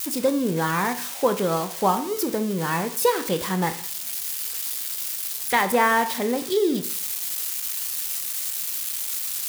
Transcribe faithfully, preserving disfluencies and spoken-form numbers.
自己的女儿或者皇族的女儿嫁给他们。大家成了一